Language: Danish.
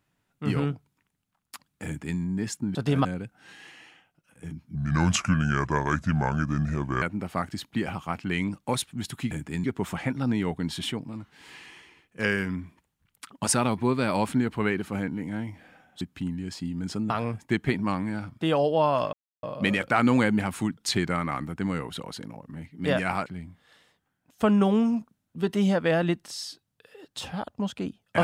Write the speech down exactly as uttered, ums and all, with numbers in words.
mm-hmm. i år. Det er næsten... Så det er meget... det. Min undskyldning er, at der er rigtig mange i den her verden, der faktisk bliver her ret længe. Også hvis du kigger på forhandlerne i organisationerne. Øh, og så har der jo både været offentlige og private forhandlinger, ikke? Det er pinligt at sige, men sådan, mange. Det er pænt mange, ja. Det er over... Øh... Men ja, der er nogle af dem, jeg har fulgt tættere end andre. Det må jeg jo så også indrømme, ikke? Men ja. jeg har længe. For nogen vil det her være lidt tørt måske? Ja.